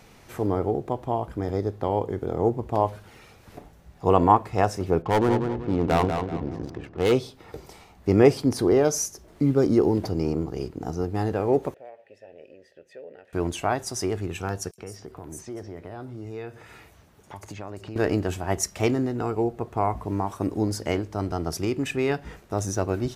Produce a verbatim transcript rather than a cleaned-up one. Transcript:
Vom Europapark. Wir reden hier über den Europapark. Roland Mack, herzlich willkommen. Vielen Dank für dieses Gespräch. Wir möchten zuerst über Ihr Unternehmen reden. Also ich meine, der Europapark ist eine Institution für uns Schweizer. Sehr viele Schweizer Gäste kommen sehr, sehr gern hierher. Praktisch alle Kinder in der Schweiz kennen den Europapark und machen uns Eltern dann das Leben schwer. Das ist aber nicht